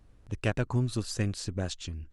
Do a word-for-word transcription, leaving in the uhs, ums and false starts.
The Catacombs of Saint Sebastian.